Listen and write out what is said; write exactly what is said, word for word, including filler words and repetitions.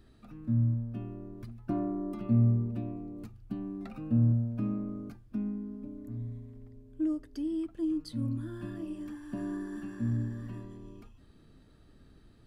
Look deeply into my eyes.